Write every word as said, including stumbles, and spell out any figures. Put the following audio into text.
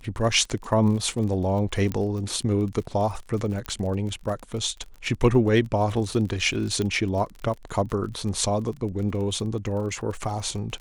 She brushed the crumbs from the long table and smoothed the cloth for the next morning's breakfast. She put away bottles and dishes, and she locked up cupboards and saw that the windows and the doors were fastened.